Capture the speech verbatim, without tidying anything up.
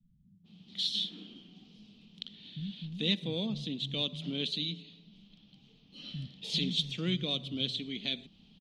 Therefore, since God's mercy, since through God's mercy we have